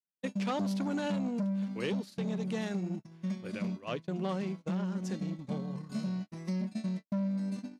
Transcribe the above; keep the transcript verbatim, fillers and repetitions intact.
it comes to an end, we'll sing it again. They don't write them like that anymore.